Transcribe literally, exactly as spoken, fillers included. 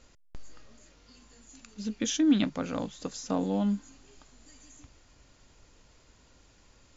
запиши меня пожалуйста в салон